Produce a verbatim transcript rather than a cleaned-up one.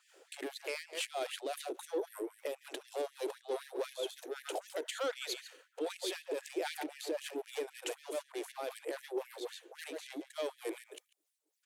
Peter's hand judge left the courtroom and went to the hallway where the lawyer was. There were twelve attorneys. Boyd said that the afternoon session would begin at twelve forty-five and everyone was ready to go. And